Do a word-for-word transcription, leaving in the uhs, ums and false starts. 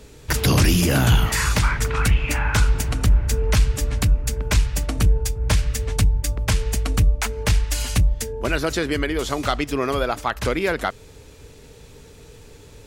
Buenas noches, bienvenidos a un capítulo nuevo de La Factoría, el cap-